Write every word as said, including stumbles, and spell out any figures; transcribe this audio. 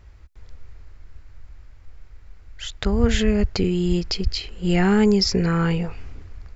что же ответить я не знаю